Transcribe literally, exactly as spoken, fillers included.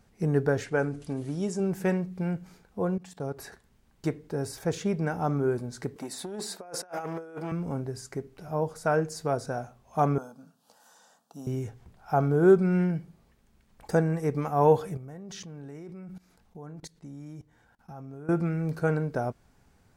in überschwemmten Wiesen finden und dort gibt es verschiedene Amöben. Es gibt die Süßwasseramöben und es gibt auch Salzwasseramöben. Die Amöben können eben auch im Menschen leben und die Amöben können da